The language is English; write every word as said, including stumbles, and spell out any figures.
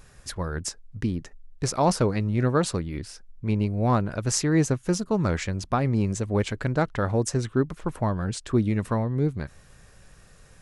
These words, beat, is also in universal use, meaning one of a series of physical motions by means of which a conductor holds his group of performers to a uniform movement.